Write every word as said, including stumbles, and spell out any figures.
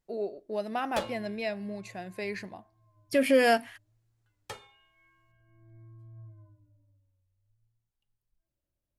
我我的妈妈变得面目全非是吗？就是